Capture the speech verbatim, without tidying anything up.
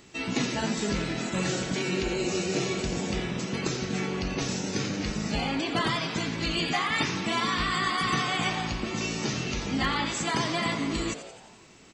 Anybody could be that guy. Not as young as